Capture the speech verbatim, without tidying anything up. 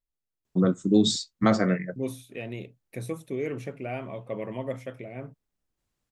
ولا الفلوس مثلا يعني؟ بص يعني كسوفت وير بشكل عام او كبرمجه بشكل عام،